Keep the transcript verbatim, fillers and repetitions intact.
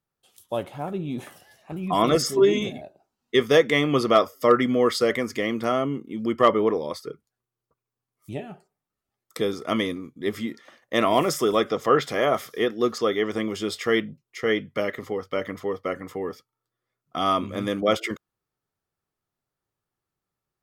Like, how do you how do you honestly? Do that? If that game was about thirty more seconds game time, we probably would have lost it. Yeah. Because, I mean, if you... And honestly, like the first half, it looks like everything was just trade trade back and forth, back and forth, back and forth. Um, mm-hmm. And then Western...